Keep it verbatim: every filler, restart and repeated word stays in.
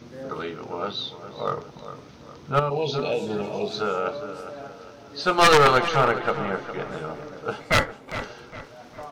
I believe it was. Or, no, it wasn't Edmund, it was uh, some other electronic company, I forget now.